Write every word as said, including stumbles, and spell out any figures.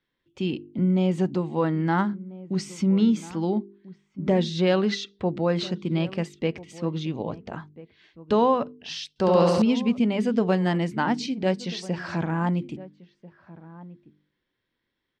ti nezadovoljna u smislu da želiš poboljšati neke aspekte svog života. To što smiješ biti nezadovoljna ne znači da ćeš se hraniti